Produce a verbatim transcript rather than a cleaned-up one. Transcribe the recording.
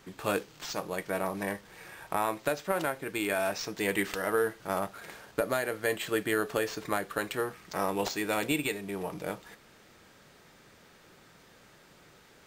put something like that on there. Um, that's probably not going to be uh, something I do forever. Uh, that might eventually be replaced with my printer. Uh, we'll see though. I need to get a new one though.